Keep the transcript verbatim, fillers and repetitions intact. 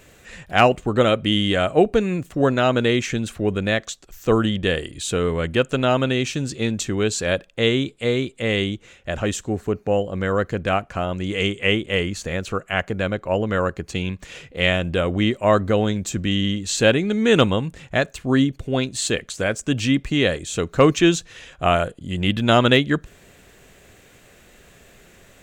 out. We're going to be uh, open for nominations for the next thirty days. So uh, get the nominations into us at A A A at high school football america dot com. The A A A stands for Academic All-America Team. And uh, we are going to be setting the minimum at three point six. That's the G P A. So coaches, uh, you need to nominate your